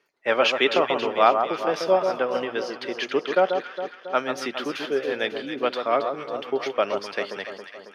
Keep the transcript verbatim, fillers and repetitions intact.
Er war später Honorarprofessor an der Universität Stuttgart am Institut für Energieübertragung und Hochspannungstechnik.